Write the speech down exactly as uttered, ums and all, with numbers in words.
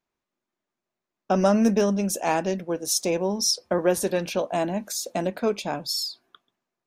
Among the buildings added were the stables, a residential annex and a coach house.